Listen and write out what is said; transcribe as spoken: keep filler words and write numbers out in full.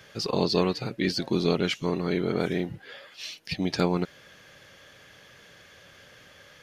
از آزار و تبعیض گزارش به آنهایی ببریم که میتوانند